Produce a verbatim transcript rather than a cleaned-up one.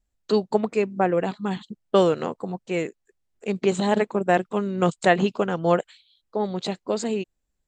tú como que valoras más todo, ¿no? Como que empiezas a recordar con nostalgia y con amor como muchas cosas